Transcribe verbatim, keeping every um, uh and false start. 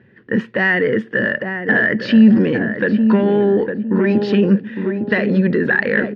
the status, the uh, achievement, the goal reaching that you desire.